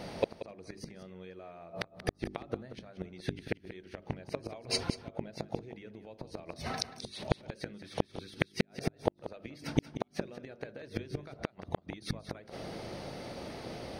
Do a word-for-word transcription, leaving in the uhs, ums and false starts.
as aulas esse ano ela está antecipada, né? Já no início de fevereiro já começa as aulas, já começa a correria do volta às aulas, oferecendo descontos especiais, contas à vista e parcelando em até dez vezes no cartão. Isso atrai